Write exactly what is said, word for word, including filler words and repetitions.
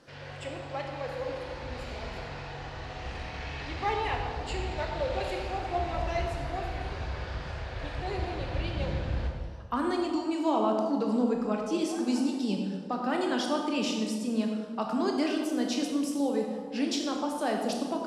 Почему платим возможность администрации? Непонятно, почему такое. До сих пор дом мотается в воздухе. Никто его не принял. Анна недоумевала, откуда в новой квартире сквозняки, пока не нашла трещины в стене. Окно держится на честном слове. Женщина опасается, что пока